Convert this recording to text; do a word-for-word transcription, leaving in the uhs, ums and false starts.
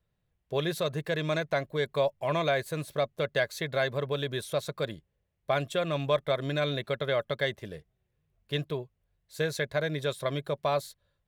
police ଅଧିକାରୀମାନେ ତାଙ୍କୁ ଏକ ଅଣଲାଇସେନ୍ସପ୍ରାପ୍ତ ଟ୍ୟାକ୍ସି ଡ୍ରାଇଭର ବୋଲି ବିଶ୍ୱାସ କରି ପାଞ୍ଚ ନମ୍ବର ଟର୍ମିନାଲ ନିକଟରେ ଅଟକାଇଥିଲେ, କିନ୍ତୁ ସେ ସେଠାରେ ନିଜ ଶ୍ରମିକ ପାସ୍